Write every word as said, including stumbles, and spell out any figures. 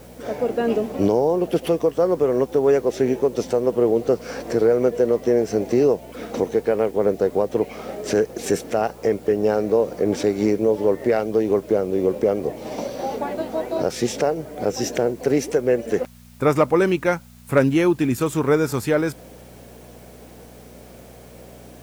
¿Está cortando? No, no te estoy cortando, pero no te voy a conseguir contestando preguntas que realmente no tienen sentido, porque Canal cuarenta y cuatro se, se está empeñando en seguirnos golpeando y golpeando y golpeando. Así están, así están, tristemente. Tras la polémica, Frangé utilizó sus redes sociales